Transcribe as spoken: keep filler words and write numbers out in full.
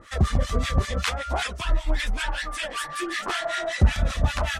Following is not a test.